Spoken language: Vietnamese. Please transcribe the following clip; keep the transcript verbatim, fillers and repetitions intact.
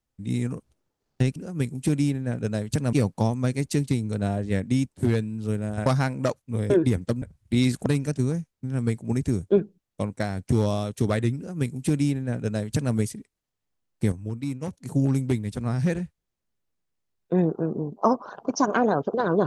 Đi thế nữa mình cũng chưa đi, nên là đợt này chắc là kiểu có mấy cái chương trình gọi là gì à, đi thuyền rồi là qua hang động rồi Ừ. điểm tâm đi Quảng Ninh các thứ ấy, nên là mình cũng muốn đi thử. Ừ. Còn cả chùa chùa Bái Đính nữa mình cũng chưa đi, nên là đợt này chắc là mình sẽ kiểu muốn đi nốt cái khu Linh Bình này cho nó hết ấy. Ừ. Ừ. Ừ. Ồ, thế Tràng An là ở chỗ nào nhỉ?